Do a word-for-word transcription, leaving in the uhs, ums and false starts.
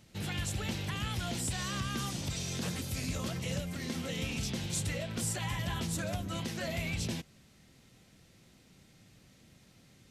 Crash without a sound. I can feel your every rage. Step aside, I'll turn the page.